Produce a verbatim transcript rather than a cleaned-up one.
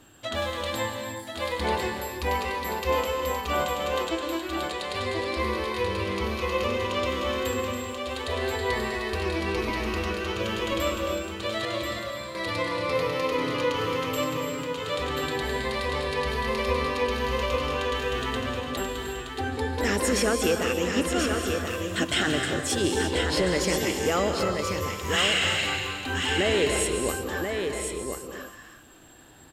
大慈小姐打了一次，她叹了口气，伸了下懒腰，伸了下懒腰，累死我了，累死我了。